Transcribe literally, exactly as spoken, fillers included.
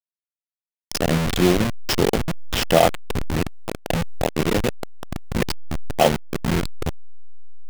sein Sohn schon stark mit Karriere